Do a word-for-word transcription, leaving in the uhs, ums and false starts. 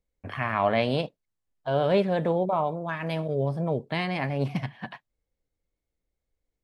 ข่าวอะไรอย่างนี้เออเฮ้ยเธอดูเปล่าเมื่อวานเนี่ยโหสนุกแน่เนี่ยอะไรเงี้ย